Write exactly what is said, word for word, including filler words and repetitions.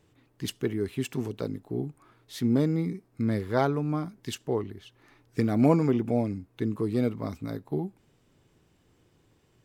της περιοχής του Βοτανικού σημαίνει μεγάλωμα της πόλης. Δυναμώνουμε λοιπόν την οικογένεια του Παναθηναϊκού